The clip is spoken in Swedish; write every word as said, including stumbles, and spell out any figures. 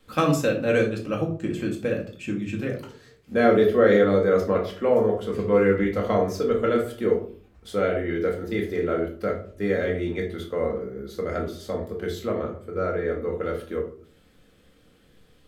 chanser när Rögle spelar hockey i slutspelet tjugo tjugotre? Nej, och det tror jag är hela deras matchplan också. För börjar du byta chanser med Skellefteå så är du ju definitivt illa ute. Det är ju inget du ska, som är hälsosamt att pyssla med. För där är ändå Skellefteå